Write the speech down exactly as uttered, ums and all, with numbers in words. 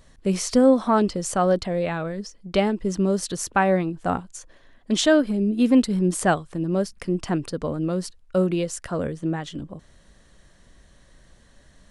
They still haunt his solitary hours, damp his most aspiring thoughts, and show him, even to himself, in the most contemptible and most odious colors imaginable.